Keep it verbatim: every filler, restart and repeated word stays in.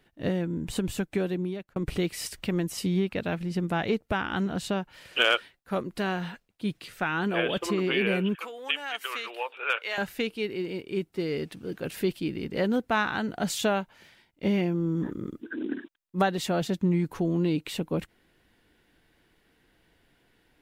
øhm, som så gjorde det mere komplekst, kan man sige, ikke? At der ligesom var et barn, og så ja. kom der, gik faren ja, over til en anden kone, og fik, ja, fik et, et, et, et, du ved godt, fik et, et andet barn, og så øhm, var det så også, at den nye kone ikke så godt.